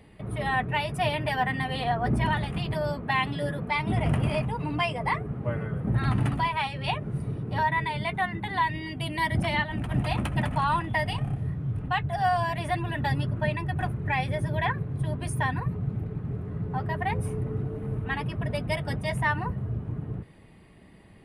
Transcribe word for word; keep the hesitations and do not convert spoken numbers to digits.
Try చేయండి ఎవరన్నా వచ్చే వాళ్ళైతే. ఇటు బెంగళూరు బెంగళూరు ఇదేటు ముంబై కదా, ముంబై హైవే. ఎవరైనా వెళ్ళేటోళ్ళు ఉంటే లంచ్ డిన్నర్ చేయాలనుకుంటే ఇక్కడ బాగుంటుంది, బట్ రీజనబుల్ ఉంటుంది. మీకు పోయినాక ఇప్పుడు ప్రైజెస్ కూడా చూపిస్తాను. ఓకే ఫ్రెండ్స్, మనకి ఇప్పుడు దగ్గరికి వచ్చేసాము.